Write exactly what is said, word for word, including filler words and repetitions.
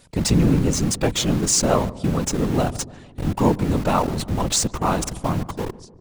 Continuing his inspection of the cell, he went to the left, and groping about was much surprised to find clothes.